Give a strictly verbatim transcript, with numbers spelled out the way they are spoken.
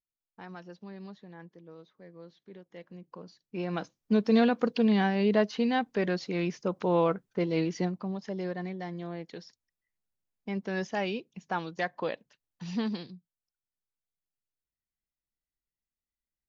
Además es muy emocionante los juegos pirotécnicos y demás. No he tenido la oportunidad de ir a China, pero sí he visto por televisión cómo celebran el año ellos. Entonces ahí estamos de acuerdo.